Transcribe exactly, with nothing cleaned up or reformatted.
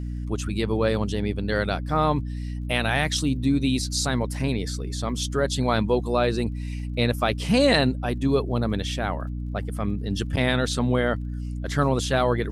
which we give away on jamie bandera dot com. And I actually do these simultaneously. So I'm stretching while I'm vocalizing. And if I can, I do it when I'm in a shower. Like if I'm in Japan or somewhere, I turn on the shower, get